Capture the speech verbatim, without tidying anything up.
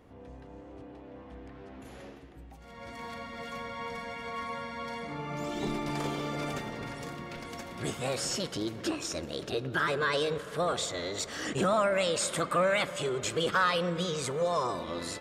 With their city decimated by my enforcers, your race took refuge behind these walls.